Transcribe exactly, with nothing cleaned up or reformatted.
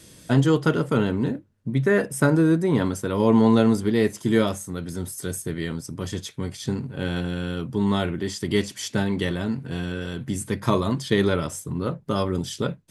Bence o taraf önemli. Bir de sen de dedin ya mesela hormonlarımız bile etkiliyor aslında bizim stres seviyemizi. Başa çıkmak için e, bunlar bile işte geçmişten gelen, e, bizde kalan şeyler aslında, davranışlar.